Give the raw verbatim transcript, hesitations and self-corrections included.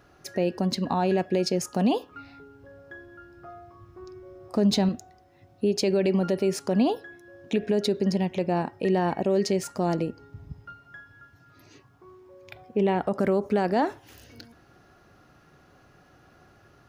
పై కొంచెం oil apply చేసుకొని కొంచెం ఈ చెగోడి ముద్ద తీసుకొని క్లిప్లో చూపించినట్లుగా ఇలా రోల్ చేసుకోవాలి. ఇలా ఒక రోప్ లాగా